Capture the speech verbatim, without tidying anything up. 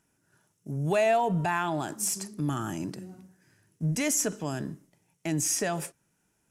well-balanced mind, discipline, and self